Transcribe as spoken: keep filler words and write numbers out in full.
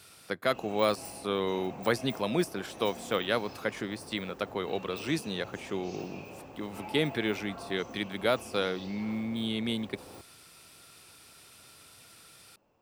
Так как у вас, э, возникла мысль, что всё, я вот хочу вести именно такой образ жизни, я хочу в ке в кемпере жить, э, передвигаться, не имея никак